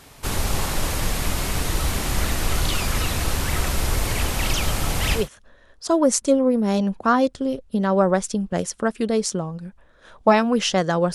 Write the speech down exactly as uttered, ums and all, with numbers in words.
So we still remain quietly in our resting place for a few days longer, when we shed our